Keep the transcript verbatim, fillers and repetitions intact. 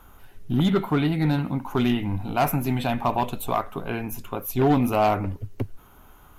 Liebe Kolleginnen und Kollegen, lassen Sie mich ein paar Worte zur aktuellen Situation sagen.